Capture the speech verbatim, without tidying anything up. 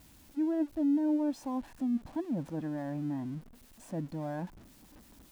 "You would have been no worse off than plenty of literary men," said Dora.